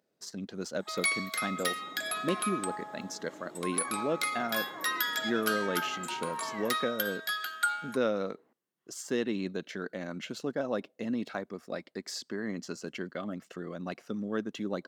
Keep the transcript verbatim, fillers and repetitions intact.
listening to this episode can kind of make you look at things differently. Look at your relationships. Look at the city that you're in. Just look at like any type of like experiences that you're going through, and like the more that you like